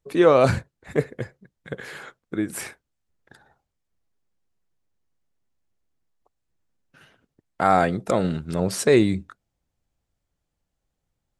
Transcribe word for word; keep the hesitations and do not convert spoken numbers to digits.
Pior. Por isso. Ah, então, não sei.